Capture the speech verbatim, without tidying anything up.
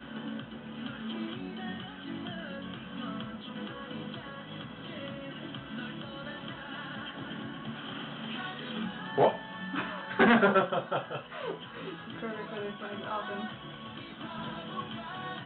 What? Perfect for this one, awesome.